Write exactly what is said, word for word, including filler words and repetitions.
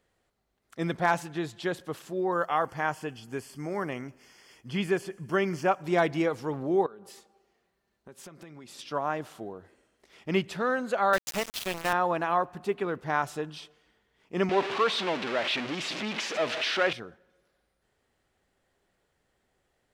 In the passages just before our passage this morning, Jesus brings up the idea of rewards. That's something we strive for. And he turns our attention now in our particular passage in a more personal direction. He speaks of treasure.